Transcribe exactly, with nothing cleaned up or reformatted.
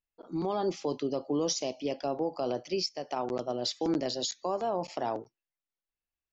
Molt en foto de color sèpia que evoca la trista taula de les fondes Escoda o Frau.